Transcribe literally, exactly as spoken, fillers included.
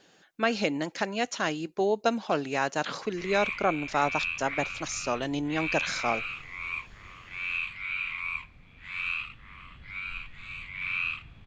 Mae hyn yn caniatáu i bob ymholiad archwilio'r gronfa o ddata berthnasol yn uniongyrchol.